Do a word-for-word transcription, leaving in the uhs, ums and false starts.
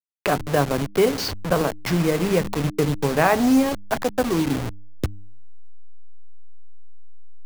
capdavanters de la joieria contemporània a Catalunya.